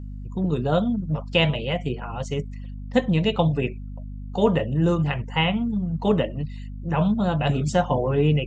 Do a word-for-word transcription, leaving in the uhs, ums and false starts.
của người lớn, bậc cha mẹ thì họ sẽ thích những cái công việc cố định, lương hàng tháng cố định, đóng ờ, bảo hiểm xã hội này